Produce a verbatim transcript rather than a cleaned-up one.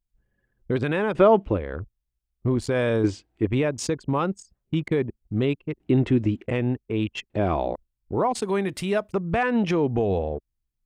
There's an N F L player who says if he had six months, he could make it into the N H L. We're also going to tee up the Banjo Bowl.